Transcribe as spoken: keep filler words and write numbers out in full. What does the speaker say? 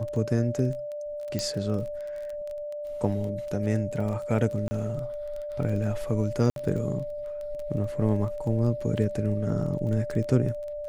potente, qué sé yo, como también trabajar con la para la facultad, pero de una forma más cómoda podría tener una, una de escritorio.